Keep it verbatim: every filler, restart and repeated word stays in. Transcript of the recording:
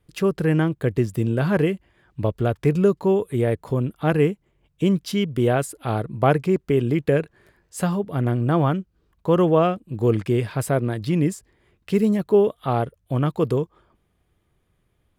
ᱪᱳᱛ ᱨᱮᱱᱟᱜ ᱠᱟᱴᱤᱪ ᱫᱤᱱ ᱞᱟᱦᱟᱨᱮ ᱵᱟᱯᱞᱟ ᱛᱤᱨᱞᱟᱹ ᱠᱚ ᱮᱭᱟᱭ ᱠᱷᱚᱱ ᱟᱨᱮ ᱤᱧᱪᱤ ᱵᱮᱭᱟᱥ ᱟᱨ ᱵᱟᱨᱜᱮᱞ ᱯᱮ ᱞᱤᱴᱟᱨ ᱥᱟᱦᱚᱵ ᱟᱱᱟᱜ ᱱᱟᱣᱟᱱ ᱠᱚᱨᱚᱣᱟ (ᱜᱳᱞᱜᱮ ᱦᱟᱥᱟ ᱨᱮᱱᱟᱜ ᱡᱤᱱᱤᱥ) ᱠᱤᱨᱤᱧ ᱟᱠᱚ ᱟᱨ ᱚᱱᱟ ᱠᱚᱫᱚ